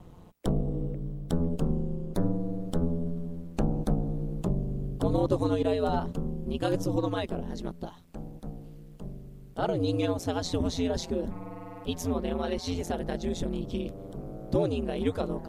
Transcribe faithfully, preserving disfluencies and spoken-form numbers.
この男の依頼はにかげつほど前から始まった。ある人間を探してほしいらしく、いつも電話で指示された住所に行き、当人がいるかどうか